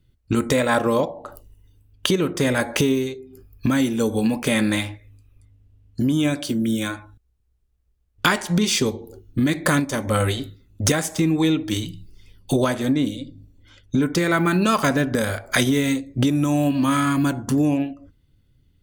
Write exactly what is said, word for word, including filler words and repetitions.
lutela rok ki lutela ke ma i lobo mukene, mia ki mia. Archbishop me Canterbury, Justin Welby, owacho ni lutela manok adada aye gi noo ma madwong